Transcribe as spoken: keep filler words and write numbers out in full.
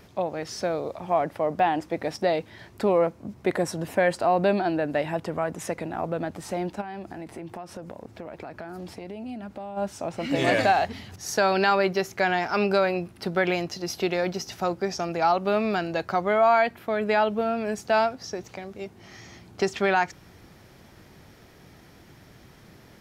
Always so hard for bands because they tour because of the first album and then they have to write the second album at the same time, and it's impossible to write like I'm sitting in a bus or something yeah. like that. So now we're just gonna, I'm going to Berlin to the studio just to focus on the album and the cover art for the album and stuff, so it's gonna be just relaxed.